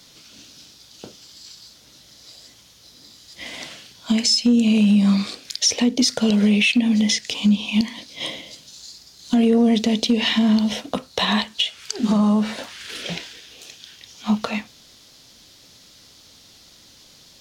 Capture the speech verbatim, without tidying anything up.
I see a um, slight discoloration of the skin here. Are you aware that you have a patch of... Okay.